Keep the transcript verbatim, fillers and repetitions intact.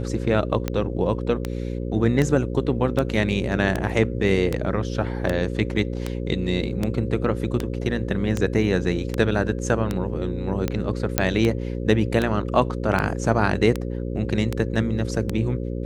نفسي فيها اكتر واكتر. وبالنسبه للكتب برضك يعني انا احب ارشح فكره ان ممكن تقرا في كتب كتير عن التنميه الذاتيه، زي كتاب العادات السبع المراهقين الاكثر فعاليه. ده بيتكلم عن اكتر سبع عادات ممكن انت تنمي نفسك بيهم